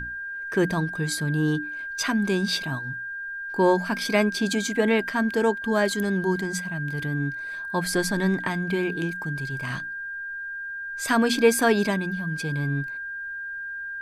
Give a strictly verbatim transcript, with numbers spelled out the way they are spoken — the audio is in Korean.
그 덩굴손이 참된 실형, 그 확실한 지주 주변을 감도록 도와주는 모든 사람들은 없어서는 안 될 일꾼들이다. 사무실에서 일하는 형제는